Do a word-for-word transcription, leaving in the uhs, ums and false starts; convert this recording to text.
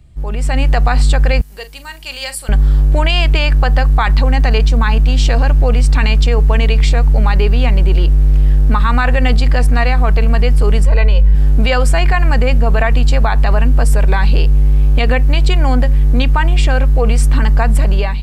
पोलिसांनी तपास चक्रे गतिमान केली असून पुणे येथे एक पथक पाठवण्यात आल्याची माहिती शहर पोलीस ठाण्याचे उपनिरीक्षक उमादेवी यांनी दिली। महामार्ग नजीक असणाऱ्या हॉटेलमध्ये चोरी झाल्याने व्यावसायिकांमध्ये घबराटीचे वातावरण पसरले आहे। या घटनेची नोंद निपाणी शहर पोलीस स्थानकात झाली आहे।